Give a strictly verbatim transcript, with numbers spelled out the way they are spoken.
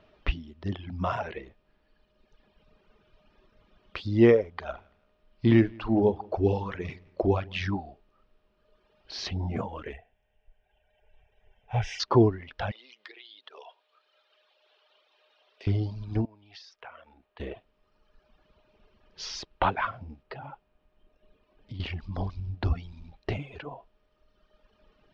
del mare. Piega il tuo cuore quaggiù, Signore. Ascolta il grido e in un istante spalanca il mondo intero.